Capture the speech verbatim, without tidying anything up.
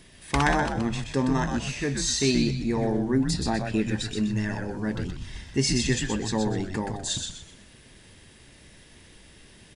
File, and once you've done that, you should see your router's I P address in there already. This is just what it's already got.